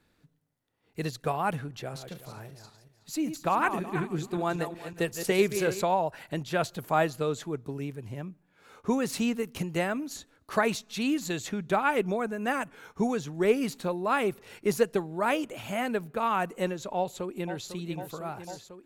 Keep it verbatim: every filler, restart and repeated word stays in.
It is God who justifies. See, it's God who, who's the one that, that saves us all and justifies those who would believe in him. Who is he that condemns? Christ Jesus, who died, more than that, who was raised to life, is at the right hand of God and is also interceding for us.